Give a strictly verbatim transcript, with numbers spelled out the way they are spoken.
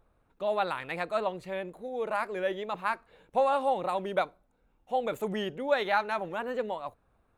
ก็วันหลังนะครับก็ลองเชิญคู่รักหรืออะไรอย่างนี้มาพักเพราะว่าห้องเรามีแบบห้องแบบสวีทด้วยครับนะผมว่าน่าจะเหมาะกับ